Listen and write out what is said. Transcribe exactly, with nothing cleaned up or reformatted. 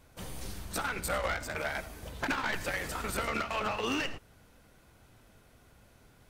Sun Tzu answered that, and I'd say Sun Tzu knows a lit